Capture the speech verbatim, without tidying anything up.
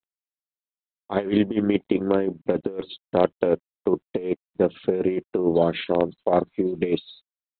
I will be meeting my brother's daughter to take the ferry to Vashon for few days.